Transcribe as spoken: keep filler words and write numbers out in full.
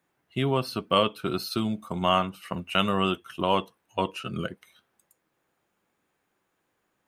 He was about to assume command from General Claude Auchinleck.